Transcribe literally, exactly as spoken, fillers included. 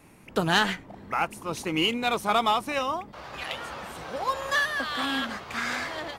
とな。罰としてみんなの皿回せよ。そんな。岡山か。